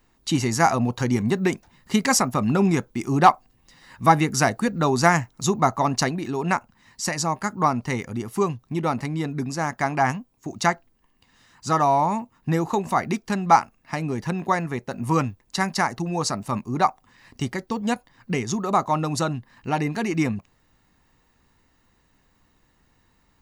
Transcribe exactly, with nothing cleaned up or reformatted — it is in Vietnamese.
chỉ xảy ra ở một thời điểm nhất định khi các sản phẩm nông nghiệp bị ứ đọng. Và việc giải quyết đầu ra giúp bà con tránh bị lỗ nặng sẽ do các đoàn thể ở địa phương như đoàn thanh niên đứng ra cáng đáng, phụ trách. Do đó, nếu không phải đích thân bạn hay người thân quen về tận vườn, trang trại thu mua sản phẩm ứ đọng, thì cách tốt nhất để giúp đỡ bà con nông dân là đến các địa điểm